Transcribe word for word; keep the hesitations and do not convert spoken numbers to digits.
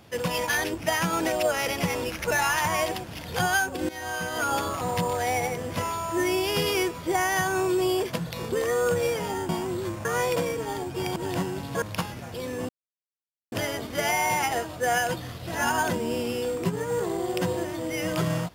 And found a word and then we cried. Oh no, and please tell me, will we ever find it again? In the depths of Hollywood.